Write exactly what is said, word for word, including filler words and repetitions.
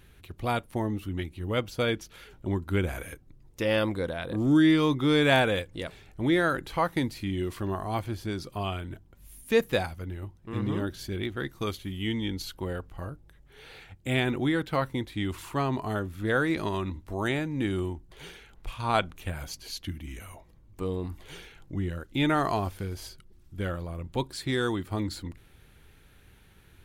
your platforms, we make your websites, and we're good at it. Damn good at it. Real good at it. Yep. And we are talking to you from our offices on Fifth Avenue in mm-hmm. New York City, very close to Union Square Park. And we are talking to you from our very own brand new podcast studio. Boom. We are in our office. There are a lot of books here. We've hung some